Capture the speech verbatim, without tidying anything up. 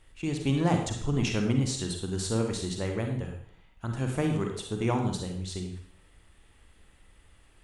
She has been led to punish her ministers for the services they render, and her favourites for the honours they receive.